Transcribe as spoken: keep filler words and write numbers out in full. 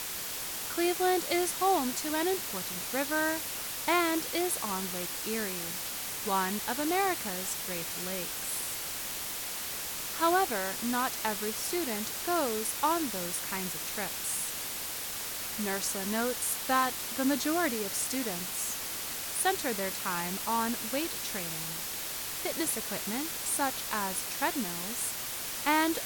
Cleveland is home to an important river and is on Lake Erie, one of America's Great Lakes. However, not every student goes on those kinds of trips. NERSA notes that the majority of students center their time on weight training, fitness equipment such as treadmills, and